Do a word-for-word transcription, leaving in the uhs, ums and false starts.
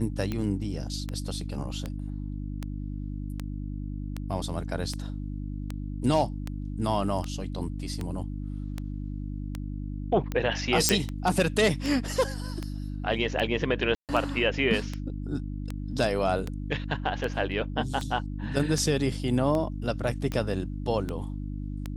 treinta y un días. Esto sí que no lo sé. Vamos a marcar esta. ¡No! No, no, soy tontísimo, no. Uh, era siete. ¡Ah, sí! ¡Acerté! ¿Alguien, alguien se metió en esa partida, ¿sí ves? Da igual. Se salió. ¿Dónde se originó la práctica del polo?